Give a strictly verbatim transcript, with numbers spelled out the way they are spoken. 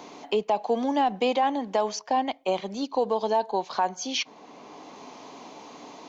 eta komuna beran dauzkan erdiko bordako Frantzisko